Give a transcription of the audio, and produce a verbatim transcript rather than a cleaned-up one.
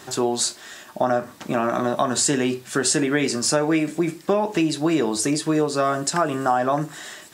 tools on a you know on a, on a silly for a silly reason. So we've we've bought these wheels. These wheels are entirely nylon.